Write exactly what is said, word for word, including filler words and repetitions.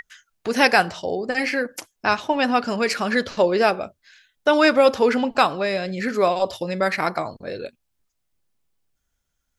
不太敢投，但是啊，后面的话可能会尝试投一下吧。但我也不知道投什么岗位啊。你是主要投那边啥岗位的？